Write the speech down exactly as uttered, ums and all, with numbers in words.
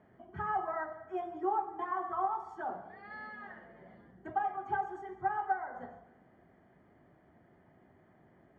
Power in your mouth also. The Bible tells us in Proverbs,